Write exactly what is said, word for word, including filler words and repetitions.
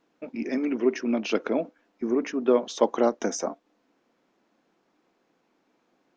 I Emil wrócił nad rzekę i wrócił do Sokratesa.